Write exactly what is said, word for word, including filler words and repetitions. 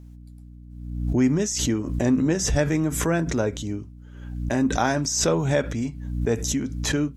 We miss you and miss having a friend like you, and I'm so happy that you took